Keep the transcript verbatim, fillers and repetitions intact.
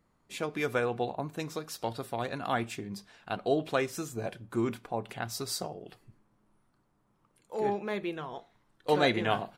shall be available on things like Spotify and iTunes, and all places that good podcasts are sold. Or good. maybe not. Or but, maybe not. Know.